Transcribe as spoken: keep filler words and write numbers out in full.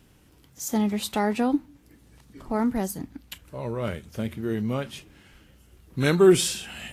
Senator Stargel, quorum present. All right. Thank you very much. Members,